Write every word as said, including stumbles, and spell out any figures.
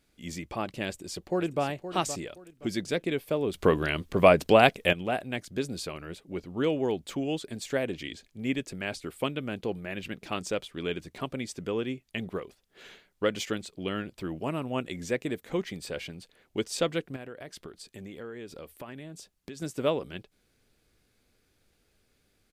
Easy Podcast is supported by Hacia, whose Executive Fellows Program provides Black and Latinx business owners with real-world tools and strategies needed to master fundamental management concepts related to company stability and growth. Registrants learn through one-on-one executive coaching sessions with subject matter experts in the areas of finance, business development,